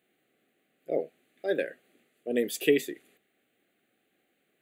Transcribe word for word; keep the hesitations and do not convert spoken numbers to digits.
Oh, hi there. My name's Casey.